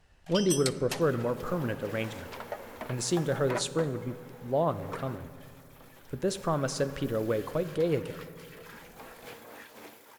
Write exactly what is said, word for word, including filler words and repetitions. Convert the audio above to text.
Wendy would have preferred a more permanent arrangement, and it seemed to her that spring would be long in coming. But this promise sent Peter away quite gay again.